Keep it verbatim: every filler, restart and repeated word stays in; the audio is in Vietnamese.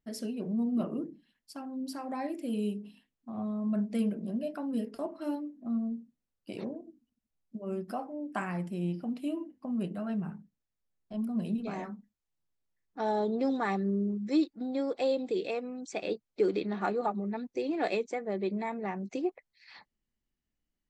để sử dụng ngôn ngữ. Xong sau đấy thì uh, mình tìm được những cái công việc tốt hơn. Uh, kiểu người có tài thì không thiếu công việc đâu em ạ. Em có nghĩ như vậy Dạ. không? Ờ, nhưng mà ví như em thì em sẽ dự định là họ du học một năm tiếng rồi em sẽ về Việt Nam làm tiếp.